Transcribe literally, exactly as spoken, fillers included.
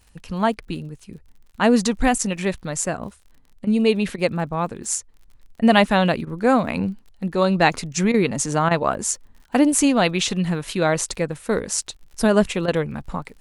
I can like being with you. I was depressed and adrift myself, and you made me forget my bothers. And then I found out you were going, and going back to dreariness as I was. I didn't see why we shouldn't have a few hours together first, so I left your letter in my pocket.